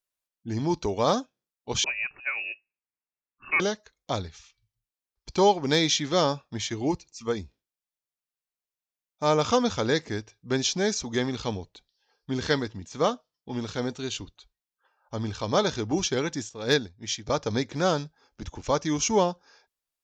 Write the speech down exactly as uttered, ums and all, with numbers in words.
לימוד תורה או חלק א'. פטור בני ישיבה משירות צבאי. ההלכה מחלקת בין שני סוגי מלחמות, מלחמת מצווה ומלחמת רשות. המלחמה לכיבוש ארץ ישראל משיבת עמי כנען בתקופת יהושע